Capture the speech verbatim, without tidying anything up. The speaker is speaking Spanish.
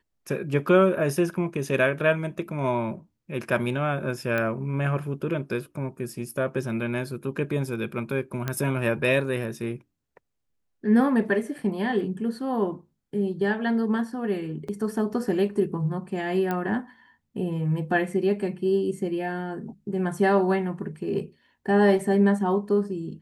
sea, yo creo a veces como que será realmente como el camino a- hacia un mejor futuro, entonces como que sí estaba pensando en eso. ¿Tú qué piensas de pronto de cómo esas tecnologías verdes, así? No, me parece genial. Incluso eh, ya hablando más sobre estos autos eléctricos, ¿no? que hay ahora, eh, me parecería que aquí sería demasiado bueno porque cada vez hay más autos y